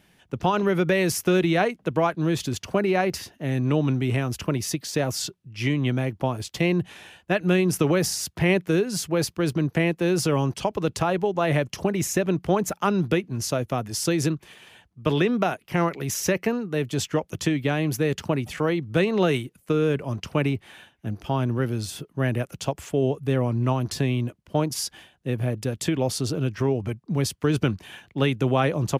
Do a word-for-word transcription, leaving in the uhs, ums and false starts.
The Pine River Bears thirty-eight, the Brighton Roosters twenty-eight and Normanby Hounds twenty-six, South's Junior Magpies ten. That means the West Panthers, West Brisbane Panthers, are on top of the table. They have twenty-seven points, unbeaten so far this season. Bulimba currently second. They've just dropped the two games. They're twenty-three. Beenleigh third on twenty. And Pine Rivers round out the top four. They're on nineteen points. They've had uh, two losses and a draw, but West Brisbane lead the way on top.